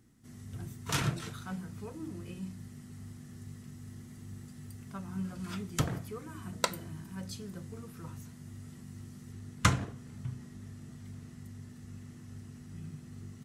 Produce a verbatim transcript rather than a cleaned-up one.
هدخلها الفرن. وايه طبعا لما عندي سباتيولا هت... هتشيل ده كله في لحظه.